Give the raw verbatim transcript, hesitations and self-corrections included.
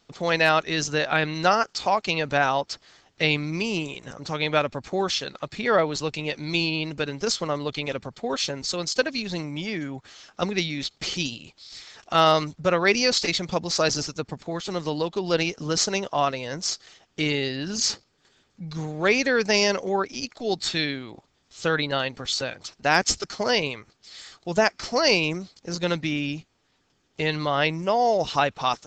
point out is that I'm not talking about a mean. I'm talking about a proportion. Up here I was looking at mean, but in this one I'm looking at a proportion. So instead of using mu, I'm going to use P. Um, but a radio station publicizes that the proportion of the local li listening audience is greater than or equal to thirty-nine percent. That's the claim. Well, that claim is going to be in my null hypothesis.